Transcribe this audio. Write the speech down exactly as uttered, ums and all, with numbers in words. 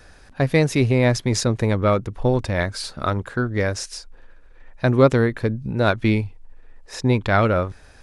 I fancy he asked me something about the poll tax on Kurguests, and whether it could not be sneaked out of.